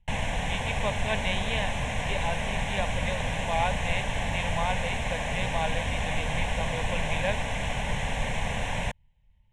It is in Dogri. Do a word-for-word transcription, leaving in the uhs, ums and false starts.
मिगी पक्का नेईं ऐ जे असें गी अपने उत्पाद दे निर्माण लेई कच्चे मालै दी डलीवरी समें उप्पर मिलग।